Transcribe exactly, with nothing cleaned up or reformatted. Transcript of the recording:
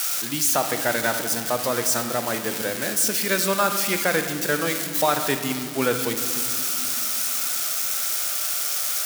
lista pe care ne-a prezentat-o Alexandra mai devreme, să fi rezonat fiecare dintre noi cu parte din bullet point.